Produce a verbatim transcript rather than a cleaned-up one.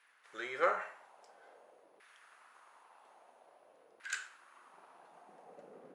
lever.